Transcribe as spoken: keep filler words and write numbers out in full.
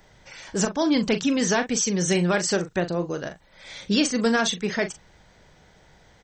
заполнен такими записями за январь сорок пятого года. Если бы наши пехотинцы